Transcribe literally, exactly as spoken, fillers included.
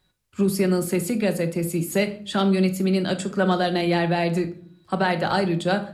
Rusya'nın Sesi gazetesi ise Şam yönetiminin açıklamalarına yer verdi. Haberde ayrıca